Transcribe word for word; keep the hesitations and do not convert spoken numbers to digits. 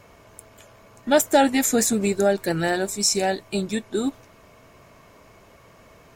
Más tarde fue subido al canal oficial en YouTube.